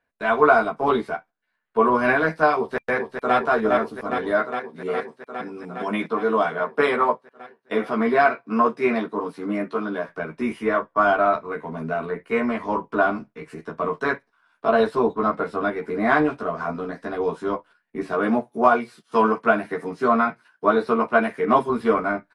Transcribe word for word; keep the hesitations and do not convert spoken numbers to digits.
te hago la, la póliza. Por lo general está, usted, usted trata de ayudar a su familiar y es bonito que lo haga, pero el familiar no tiene el conocimiento ni la experticia para recomendarle qué mejor plan existe para usted. Para eso busca una persona que tiene años trabajando en este negocio y sabemos cuáles son los planes que funcionan, cuáles son los planes que no funcionan,